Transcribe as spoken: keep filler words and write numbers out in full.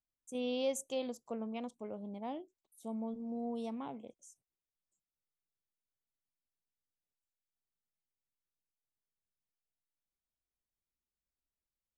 Sí, es que los colombianos por lo general somos muy amables.